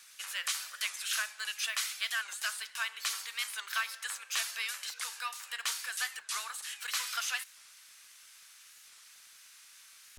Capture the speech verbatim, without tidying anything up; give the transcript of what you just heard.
Und denkst, du schreibst nur den Track, ja dann ist das nicht peinlich und dem Instant reicht es mit Rap, ey, und ich guck auf deine Bunkerseite, Bro, das für dich ultra scheiße.